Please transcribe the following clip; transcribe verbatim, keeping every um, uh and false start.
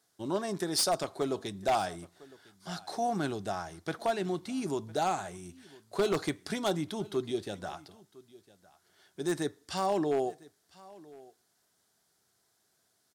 non è interessato a quello che dai, ma come lo dai, per quale motivo dai quello che prima di tutto Dio ti ha dato. Vedete, Paolo